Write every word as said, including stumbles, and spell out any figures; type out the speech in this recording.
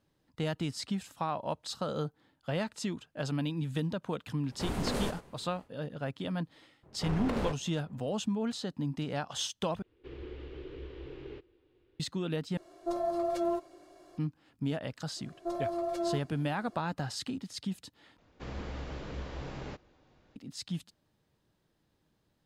det er, at det er et skift fra at optræde reaktivt, altså man egentlig venter på, at kriminaliteten sker, og så øh, reagerer man, til nu, hvor du siger, at vores målsætning, det er at stoppe. Vi skal ud og lære de her mere aggressivt. Ja. Så jeg bemærker bare, at der er sket et skift. Et skift